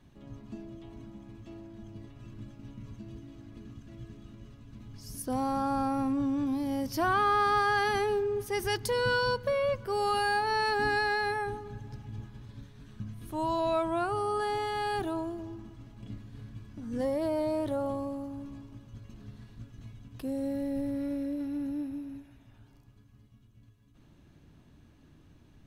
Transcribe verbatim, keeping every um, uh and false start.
Sometimes it's a too big world for a little, little girl.